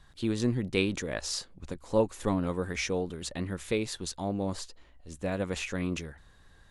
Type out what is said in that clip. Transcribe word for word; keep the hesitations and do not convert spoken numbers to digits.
He was in her day dress, with a cloak thrown over her shoulders, and her face was almost as that of a stranger.